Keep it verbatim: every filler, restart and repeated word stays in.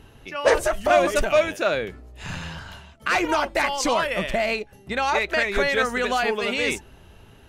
It's a photo. It's a photo. I'm not that short, okay? You know, I've yeah, met Crainer in real life, and he's...